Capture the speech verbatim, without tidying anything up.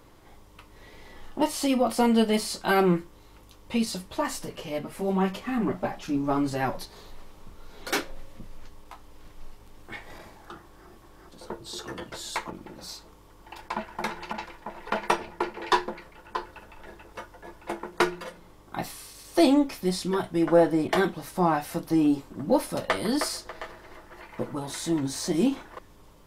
Let's see what's under this um, piece of plastic here before my camera battery runs out. Just unscrew these screws. I think this might be where the amplifier for the woofer is, but we'll soon see.